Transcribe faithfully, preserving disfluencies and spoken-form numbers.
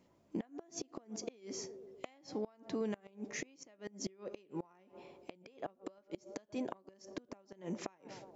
Number sequence is S one two nine three seven zero eight Y and date of birth is thirteen August two thousand five.